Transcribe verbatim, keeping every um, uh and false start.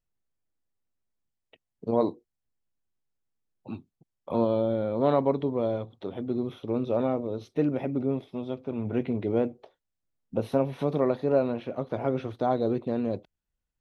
وال... آه، وانا برضو ب... كنت بحب جيم اوف ثرونز. انا ستيل بحب جيم اوف ثرونز اكتر من بريكنج باد. بس انا في الفتره الاخيره انا ش... اكتر حاجه شفتها عجبتني يعني